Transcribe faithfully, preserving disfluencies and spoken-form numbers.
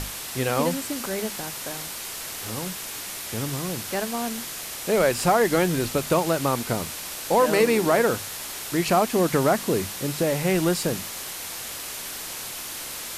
You know? He doesn't seem great at that, though. No. Get him on. Get him on. Anyway, sorry you're going through this, but don't let mom come. Or no. maybe write her. Reach out to her directly and say, hey, listen.